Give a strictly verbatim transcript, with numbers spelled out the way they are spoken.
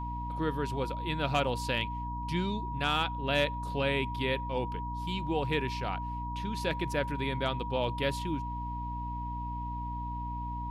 Rivers was in the huddle saying, do not let Clay get open. He will hit a shot. Two seconds after the inbound the ball, guess who's